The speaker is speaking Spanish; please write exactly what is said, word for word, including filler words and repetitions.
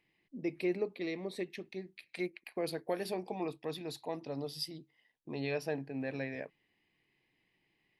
de qué es lo que le hemos hecho, qué, qué, qué- o sea, cuáles son como los pros y los contras. No sé si me llegas a entender la idea.